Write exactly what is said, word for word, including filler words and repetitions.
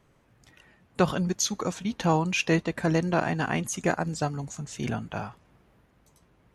Doch in Bezug auf Litauen stellt der Kalender eine einzige Ansammlung von Fehlern dar.